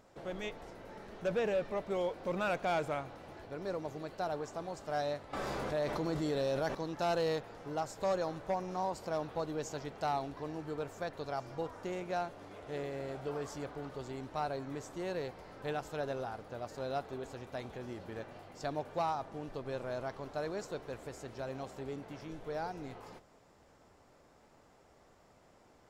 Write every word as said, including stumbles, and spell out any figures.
Per me davvero è proprio tornare a casa. Per me Roma Fumettara questa mostra è, è come dire, raccontare la storia un po' nostra e un po' di questa città, un connubio perfetto tra bottega, eh, dove si, appunto, si impara il mestiere, e la storia dell'arte. La storia dell'arte di questa città è incredibile. Siamo qua appunto per raccontare questo e per festeggiare i nostri venticinque anni.